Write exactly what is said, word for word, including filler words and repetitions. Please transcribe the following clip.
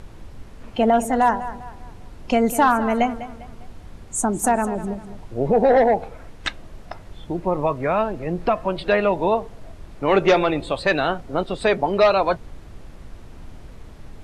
ಕೆಲವು ಸಲ ಕೆಲಸ ಆಮೇಲೆ ಸಂಸಾರ ಮೊದಲು. ಓಹೋ ಸೂಪರ್ ಭಾಗ್ಯ, ಎಂತ ಪಂಚ್ ಡೈಲಾಗು. ನೋಡಿದ್ಯಮ್ಮ ನಿನ್ ಸೊಸೆನಾ? ನನ್ ಸೊಸೆ ಬಂಗಾರ